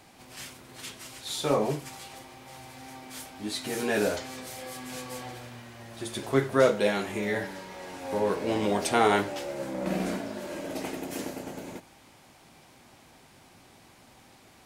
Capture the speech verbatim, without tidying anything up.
So, just giving it a just a quick rub down here for it one more time.